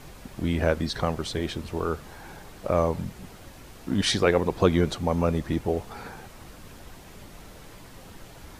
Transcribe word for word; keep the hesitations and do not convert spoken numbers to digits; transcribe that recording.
we had these conversations where um, she's like, I'm going to plug you into my money, people.